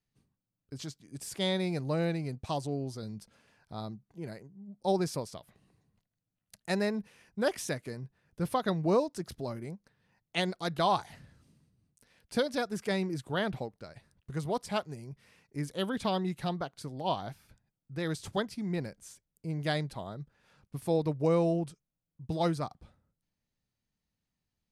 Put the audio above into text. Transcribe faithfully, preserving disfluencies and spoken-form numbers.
It's just it's scanning and learning and puzzles and, um, you know, all this sort of stuff. And then next second, the fucking world's exploding and I die. Turns out this game is Groundhog Day because what's happening is every time you come back to life, there is twenty minutes in game time before the world blows up.